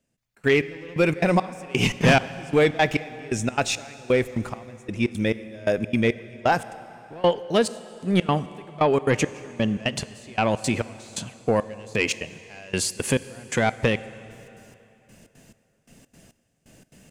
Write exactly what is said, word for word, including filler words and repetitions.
created a little bit of animosity. Yeah. His way back in, he is not shying away from comments that he has made. Uh, he made when he left. Well, let's you know think about what Richard Sherman meant to the Seattle Seahawks organization as the fifth round draft pick.